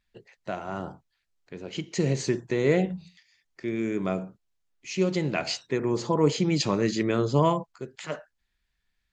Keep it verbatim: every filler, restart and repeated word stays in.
했다. 그래서 히트했을 때 그 막 휘어진 낚싯대로 서로 힘이 전해지면서 그 탁